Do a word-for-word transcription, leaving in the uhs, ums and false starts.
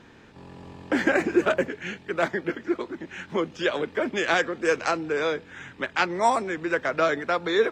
Cái đàn được xuống một triệu một cân thì ai có tiền ăn rồi ơi. Mẹ ăn ngon thì bây giờ cả đời người ta bế